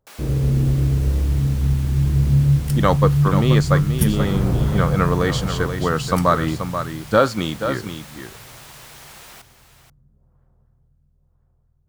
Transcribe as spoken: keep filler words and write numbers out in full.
You know, but for you know, me, but it's for like me, being, it's like, you know, in a relationship, in a relationship where somebody, where somebody does need does you. need you.